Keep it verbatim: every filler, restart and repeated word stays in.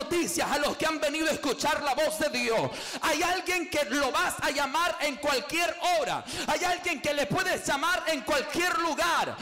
noticias a los que han venido a escuchar la voz de Dios. Hay alguien que lo vas a llamar en cualquier hora. Hay alguien que le puedes llamar en cualquier lugar.